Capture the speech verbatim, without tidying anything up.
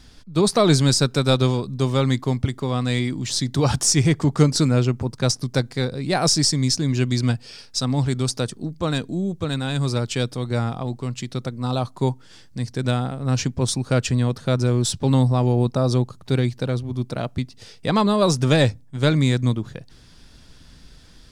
Dostali sme sa teda do, do veľmi komplikovanej už situácie ku koncu nášho podcastu, tak ja asi si myslím, že by sme sa mohli dostať úplne, úplne na jeho začiatok a, a ukončiť to tak naľahko. Nech teda naši poslucháči neodchádzajú s plnou hlavou otázok, ktoré ich teraz budú trápiť. Ja mám na vás dve, veľmi jednoduché.